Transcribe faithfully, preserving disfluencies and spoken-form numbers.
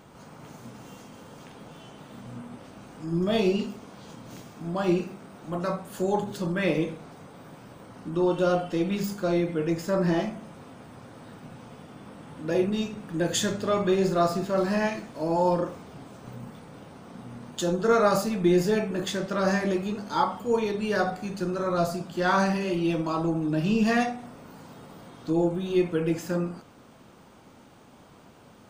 मई मई मतलब फोर्थ मई दो हज़ार तेईस का ये प्रेडिक्शन है। दैनिक नक्षत्र बेस्ड राशिफल है और चंद्र राशि बेस्ड नक्षत्र है, लेकिन आपको यदि आपकी चंद्र राशि क्या है ये मालूम नहीं है तो भी ये प्रेडिक्शन